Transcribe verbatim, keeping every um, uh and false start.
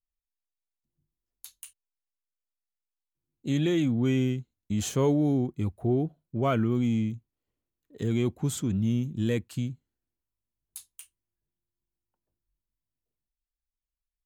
ilé-ìwé ìṣòwò èkó wà lórí erékùṣù ní lẹ́kì